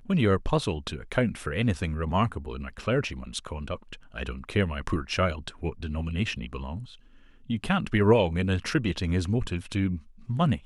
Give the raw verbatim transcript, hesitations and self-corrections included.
When you are puzzled to account for anything remarkable in a clergyman's conduct, I don't care, my poor child, to what denomination he belongs, you can't be wrong in attributing his motive to money.